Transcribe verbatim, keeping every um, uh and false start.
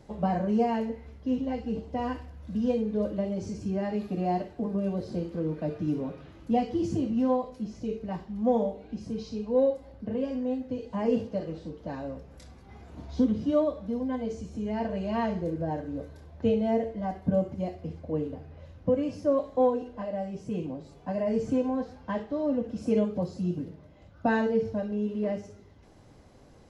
barrial, que es la que está viendo la necesidad de crear un nuevo centro educativo. Y aquí se vio y se plasmó y se llegó realmente a este resultado. Surgió de una necesidad real del barrio, tener la propia escuela. Por eso hoy agradecemos, agradecemos a todos los que hicieron posible, padres, familias,